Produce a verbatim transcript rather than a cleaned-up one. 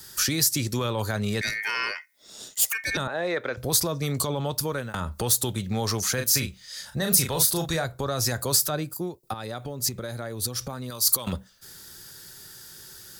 V šiestich dueloch ani jeden. Skupina E je pred posledným kolom otvorená. Postúpiť môžu všetci. Nemci postúpia, ak porazia Kostariku a Japonci prehrajú so Španielskom.